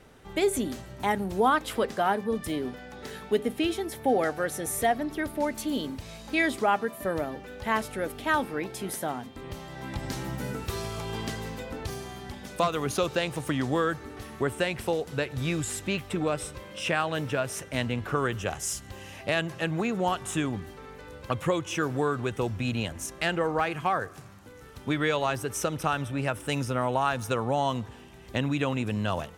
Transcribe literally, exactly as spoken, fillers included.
busy and watch what God will do. With Ephesians four, verses seven through fourteen, here's Robert Furrow, pastor of Calvary, Tucson. Father, we're so thankful for your word. We're thankful that you speak to us, challenge us, and encourage us. And, and we want to approach your word with obedience and a right heart. We realize that sometimes we have things in our lives that are wrong and we don't even know it.